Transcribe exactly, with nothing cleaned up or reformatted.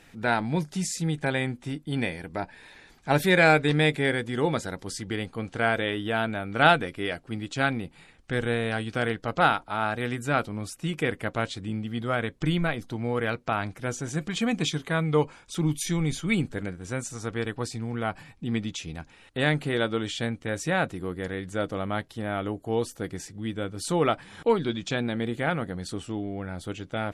da moltissimi talenti in erba. Alla Fiera dei Maker di Roma sarà possibile incontrare Jan Andrade, che a quindici anni, per aiutare il papà, ha realizzato uno sticker capace di individuare prima il tumore al pancreas, semplicemente cercando soluzioni su internet, senza sapere quasi nulla di medicina. E anche l'adolescente asiatico che ha realizzato la macchina low cost che si guida da sola, o il dodicenne americano che ha messo su una società